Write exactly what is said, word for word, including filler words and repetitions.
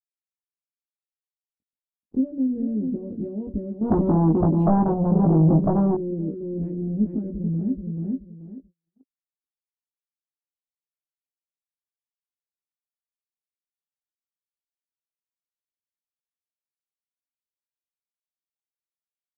그러면은 너 영어 배울 때도 영어라는 말이 걸로 많이 효과를 본 거야?